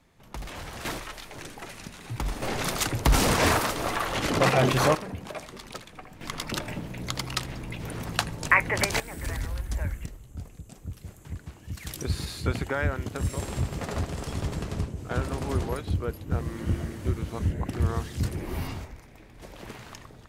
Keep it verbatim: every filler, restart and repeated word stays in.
Behind yourself. Activating adrenaline surge. There's, there's a guy on the top floor. I don't know who it was, but um, dude was walking around.